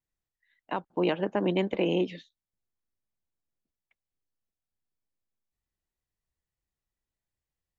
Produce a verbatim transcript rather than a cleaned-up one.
apoyarse también entre ellos.